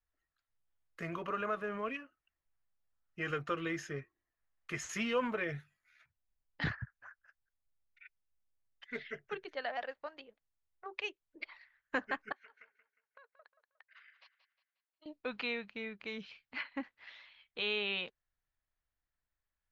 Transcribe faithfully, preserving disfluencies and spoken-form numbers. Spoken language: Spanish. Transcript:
¿tengo problemas de memoria? Y el doctor le dice, que sí, hombre. Porque ya le había respondido. Ok. Ok, ok, ok. Eh,